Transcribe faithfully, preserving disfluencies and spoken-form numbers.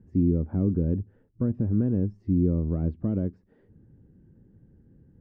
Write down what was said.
C E O of How Good, Bertha Jimenez, C E O of Rise Products,